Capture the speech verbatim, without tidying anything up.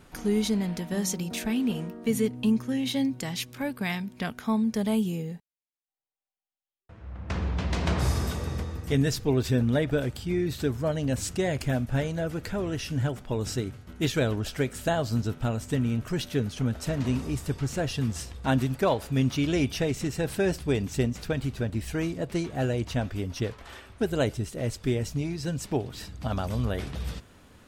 Inclusion and diversity training, visit inclusion dash program dot com dot a u. In this bulletin, Labour accused of running a scare campaign over coalition health policy. Israel restricts thousands of Palestinian Christians from attending Easter processions. And in golf, Minjee Lee chases her first win since twenty twenty-three at the L A Championship. With the latest S B S News and Sport, I'm Alan Lee.